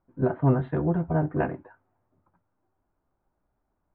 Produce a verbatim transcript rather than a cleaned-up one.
la zona segura para el planeta.